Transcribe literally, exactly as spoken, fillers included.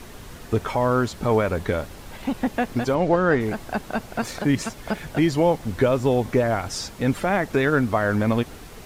The Cars Poetica. Don't worry. These, these won't guzzle gas. In fact, they're environmentally